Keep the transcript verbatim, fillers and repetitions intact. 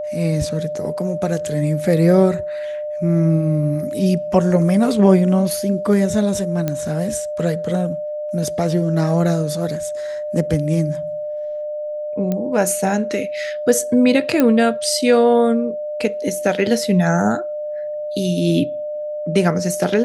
eh, sobre todo como para tren inferior. Mm, y por lo menos voy unos cinco días a la semana, ¿sabes? Por ahí por un espacio de una hora, dos horas, dependiendo. Uh, bastante. Pues mira que una opción que está relacionada y, digamos, está